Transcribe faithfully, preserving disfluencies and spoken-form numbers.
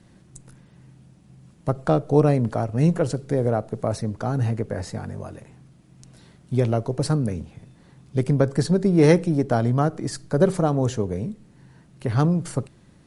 पक्का कोरा इनकार नहीं कर सकते अगर आपके पास इम्कान है कि पैसे आने वाले हैं। ये अल्लाह को पसंद नहीं है। लेकिन बदकिस्मती यह है कि ये तालीमात इस कदर फरामोश हो गई कि हम